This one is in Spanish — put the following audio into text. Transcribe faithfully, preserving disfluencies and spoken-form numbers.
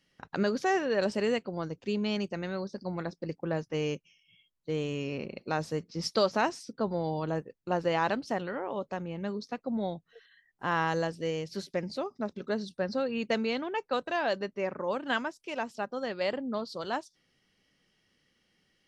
Ah, me gusta de las series de como de crimen y también me gustan como las películas de, de las de chistosas, como las, las de Adam Sandler, o también me gusta como a las de suspenso, las películas de suspenso, y también una que otra de terror, nada más que las trato de ver no solas.